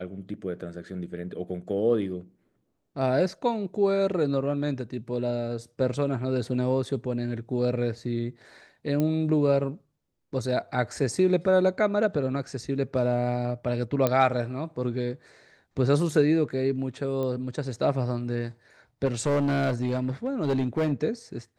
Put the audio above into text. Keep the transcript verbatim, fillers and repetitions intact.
algún tipo de transacción diferente o con código. Ah, es con Q R normalmente, tipo las personas, ¿no? De su negocio ponen el Q R así en un lugar, o sea, accesible para la cámara, pero no accesible para, para que tú lo agarres, ¿no? Porque pues ha sucedido que hay muchos, muchas estafas donde personas, digamos, bueno, delincuentes,